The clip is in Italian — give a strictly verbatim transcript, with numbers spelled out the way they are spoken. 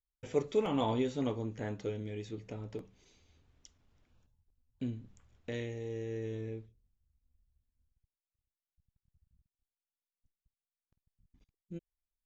Per fortuna no, io sono contento del mio risultato. Mm. E-